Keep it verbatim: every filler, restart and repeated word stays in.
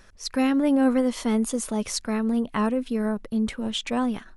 Scrambling over the fence is like scrambling out of Europe into Australia.